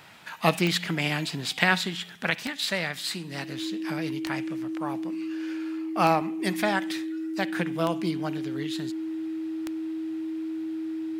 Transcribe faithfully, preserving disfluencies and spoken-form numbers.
of these commands in this passage, but I can't say I've seen that as uh, any type of a problem. Um, in fact, that could well be one of the reasons